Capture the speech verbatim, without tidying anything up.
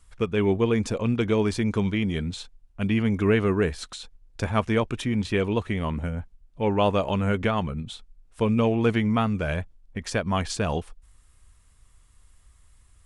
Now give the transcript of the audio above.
that they were willing to undergo this inconvenience, and even graver risks, to have the opportunity of looking on her, or rather on her garments, for no living man there, except myself,